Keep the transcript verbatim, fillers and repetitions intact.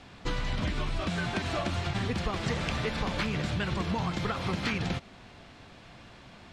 It's about death, it's about meaning. Men are from Mars, but I'm from Venus.